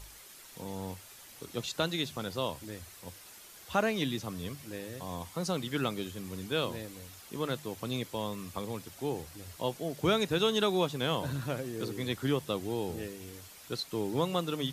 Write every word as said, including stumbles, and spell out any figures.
어, 역시 딴지 게시판에서 네. 어, 팔행일이삼님 네. 어, 항상 리뷰를 남겨주시는 분인데요. 네, 네. 이번에 또 버닝잇번 방송을 듣고 네. 어, 어, 고향이 대전이라고 하시네요. 예, 그래서 굉장히 그리웠다고. 예, 예. 그래서 또 음악만 들으면